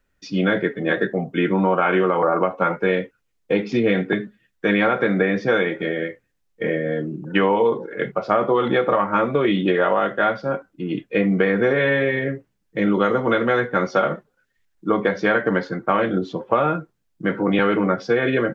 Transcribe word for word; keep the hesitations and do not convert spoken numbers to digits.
oficina, que tenía que cumplir un horario laboral bastante exigente, tenía la tendencia de que eh, yo eh, pasaba todo el día trabajando y llegaba a casa y en vez de, en lugar de ponerme a descansar, lo que hacía era que me sentaba en el sofá, me ponía a ver una serie, me